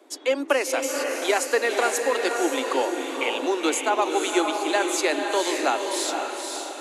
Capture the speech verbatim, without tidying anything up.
empresas y hasta en el transporte público. El mundo está bajo videovigilancia en todos lados.